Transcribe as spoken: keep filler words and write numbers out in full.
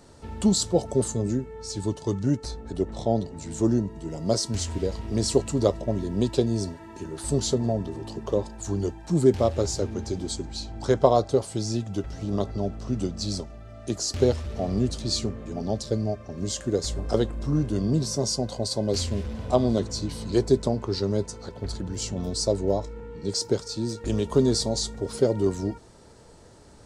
Tout sport confondu, si votre but est de prendre du volume, de la masse musculaire, mais surtout d'apprendre les mécanismes et le fonctionnement de votre corps, vous ne pouvez pas passer à côté de celui-ci. Préparateur physique depuis maintenant plus de dix ans. Expert en nutrition et en entraînement en musculation, avec plus de mille cinq cents transformations à mon actif, il était temps que je mette à contribution mon savoir, mon expertise et mes connaissances pour faire de vous